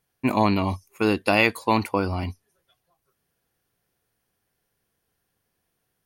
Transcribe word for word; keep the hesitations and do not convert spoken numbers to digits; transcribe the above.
Shin Ono for the Diaclone toy line.